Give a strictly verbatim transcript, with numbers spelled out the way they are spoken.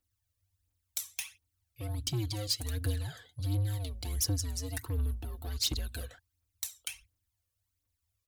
Emiti egya kiragala girinaanidde ensozi eziriko omuddo ogwa kiragala.